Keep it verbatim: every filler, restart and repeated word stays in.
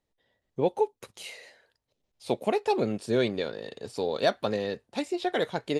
ロボコップきそう、これ多分強いんだよね。そう、やっぱね、対戦車火力発揮